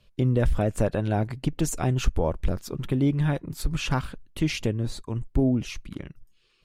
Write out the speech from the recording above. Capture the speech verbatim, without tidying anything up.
In der Freizeitanlage gibt es einen Sportplatz und Gelegenheiten zum Schach-, Tischtennis- und Bowlspielen.